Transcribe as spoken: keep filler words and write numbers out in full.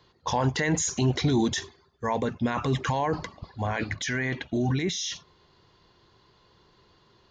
Contents include Robert Mapplethorpe, Margaret Urlich,